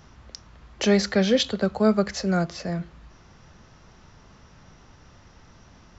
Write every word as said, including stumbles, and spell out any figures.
джой скажи что такое вакцинация